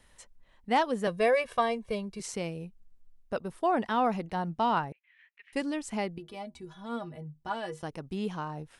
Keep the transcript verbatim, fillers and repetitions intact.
That was a very fine thing to say. But before an hour had gone by, the fiddler's head began to hum and buzz like a beehive.